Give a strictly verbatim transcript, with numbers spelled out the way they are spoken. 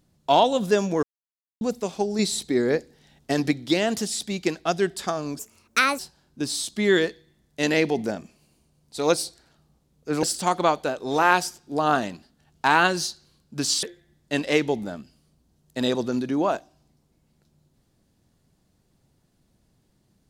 All of them were filled with the Holy Spirit and began to speak in other tongues as the Spirit enabled them. So let's, let's talk about that last line. As the Spirit enabled them. Enabled them to do what?